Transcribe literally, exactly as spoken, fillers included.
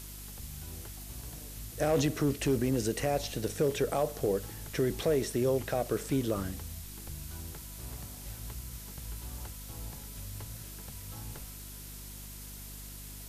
Algae-proof tubing is attached to the filter out port to replace the old copper feed line.